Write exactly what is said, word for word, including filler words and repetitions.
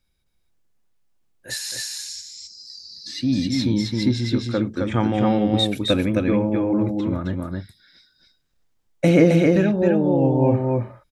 Sì, sì, sì, sì, sì, ho capito. Diciamo, puoi sfruttare meglio quello che ti rimane. Eh, però